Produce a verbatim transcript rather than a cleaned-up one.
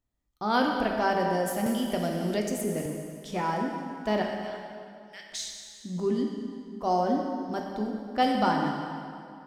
ಆರು ಪ್ರಕಾರದ ಸಂಗೀತವನ್ನು ರಚಿಸಿದರು: ಖ್ಯಾಲ್, ತರಾನಾ, ನಕ್ಶ್, ಗುಲ್, ಕೌಲ್ ಮತ್ತು ಕಲ್ಬಾನಾ.